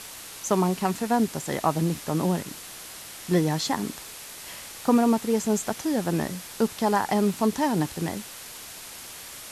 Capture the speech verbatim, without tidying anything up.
som man kan förvänta sig av en nittonåring. Blir jag känd? Kommer de att resa en staty över mig? Uppkalla en fontän efter mig?